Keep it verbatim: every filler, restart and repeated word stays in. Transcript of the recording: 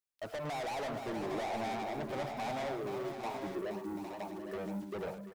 اسمع العالم كله، لا انا ممكن اسمع انا وصاحبي اللي جنبي وصاحبي التاني كده.